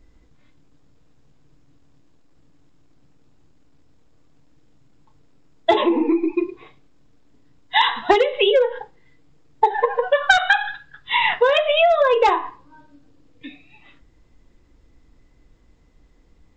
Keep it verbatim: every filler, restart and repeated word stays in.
What is he? Why is he like that?